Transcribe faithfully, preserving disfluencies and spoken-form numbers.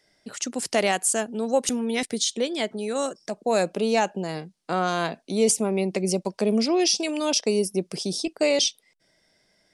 Не хочу повторяться. Ну, в общем, у меня впечатление от нее такое приятное. А, есть моменты, где покринжуешь немножко, есть где похихикаешь.